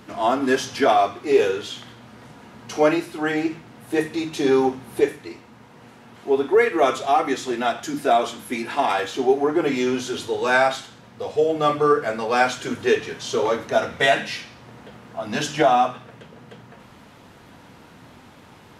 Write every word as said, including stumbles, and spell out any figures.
on this job is twenty-three fifty-two fifty. Well, the grade rout's obviously not two thousand feet high, so what we're going to use is the last, the whole number and the last two digits. So I've got a bench on this job.